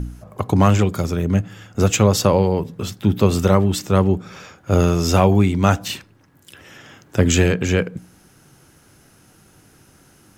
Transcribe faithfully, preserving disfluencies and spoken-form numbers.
ako manželka zrejme, začala sa o túto zdravú stravu zaujímať. Takže že